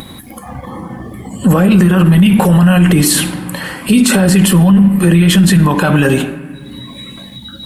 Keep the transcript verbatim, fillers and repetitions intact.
While there are many commonalities, each has its own variations in vocabulary.